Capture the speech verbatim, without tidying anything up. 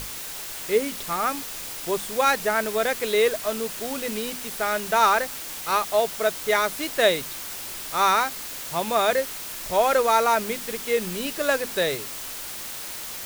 एहिठाम पोसुआ जानवरक लेल अनुकूल नीति शानदार आ अप्रत्याशित अछि आ हमर खढ़वला मित्रके नीक लगतै।